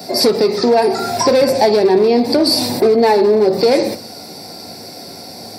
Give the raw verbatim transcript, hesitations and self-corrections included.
Se efectúan tres allanamientos, una en un hotel,